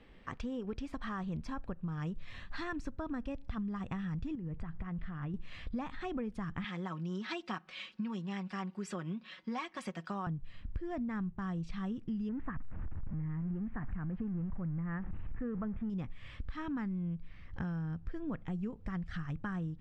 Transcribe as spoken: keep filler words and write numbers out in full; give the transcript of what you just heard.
ที่วุฒิสภาเห็นชอบกฎหมายห้ามซุปเปอร์มาร์เก็ตทำลายอาหารที่เหลือจากการขายและให้บริจาคอาหารเหล่านี้ให้กับหน่วยงานการกุศลและเกษตรกรเพื่อนำไปใช้เลี้ยงสัตว์นะเลี้ยงสัตว์ค่ะไม่ใช่เลี้ยงคนนะคะคือบางทีเนี่ยถ้ามันเอ่อเพิ่งหมดอายุการขายไป